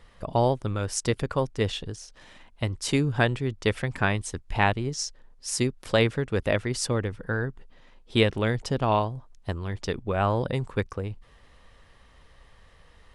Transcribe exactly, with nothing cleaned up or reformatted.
all the most difficult dishes, and two hundred different kinds of patties, soup flavored with every sort of herb. He had learnt it all, and learnt it well and quickly.